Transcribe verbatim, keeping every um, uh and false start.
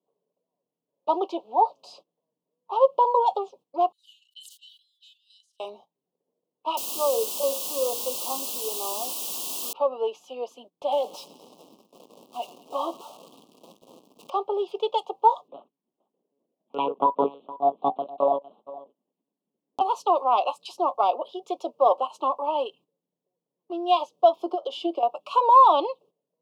Bumble did what? Why would Bumble let the rub... That blow is so seriously clunky, you know. I'm probably seriously dead. Like Bob. I can't believe you did that to Bob. Oh, that's not right. That's just not right. What he did to Bob, that's not right. I mean, yes, Bob forgot the sugar, but come on!